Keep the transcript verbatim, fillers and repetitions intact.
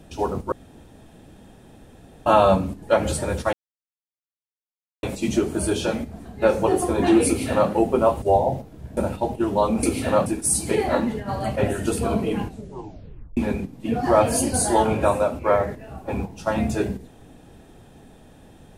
short of. Um, I'm just going to try and teach you a position that what it's going to do is it's going to open up wall, it's going to help your lungs, it's going to expand, and you're just going to be in deep breaths, slowing down that breath, and trying to